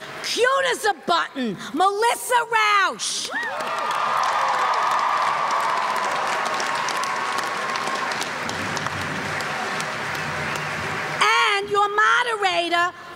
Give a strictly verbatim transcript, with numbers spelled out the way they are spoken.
Cute as a button, Melissa Rauch. And your moderator,